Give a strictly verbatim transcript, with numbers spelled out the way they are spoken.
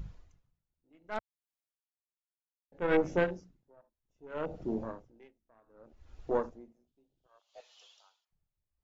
Linda's preparations brought cheer to her late father, who was visiting her at the time.